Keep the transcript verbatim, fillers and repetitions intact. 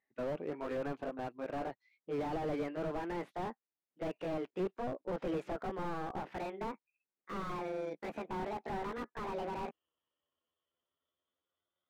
y murió de una enfermedad muy rara. Y ya la leyenda urbana está de que el tipo utilizó como ofrenda al presentador del programa para liberar